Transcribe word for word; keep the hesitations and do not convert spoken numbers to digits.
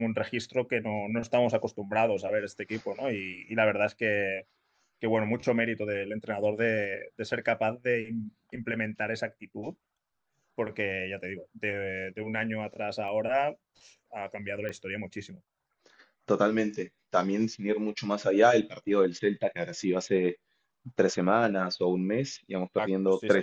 un registro que no, no estamos acostumbrados a ver este equipo, ¿no? Y, y la verdad es que, que, bueno, mucho mérito del entrenador de, de ser capaz de implementar esa actitud, porque, ya te digo, de, de un año atrás a ahora ha cambiado la historia muchísimo. Totalmente. También, sin ir mucho más allá, el partido del Celta, que ahora sí hace tres semanas o un mes, íbamos perdiendo sí, sí.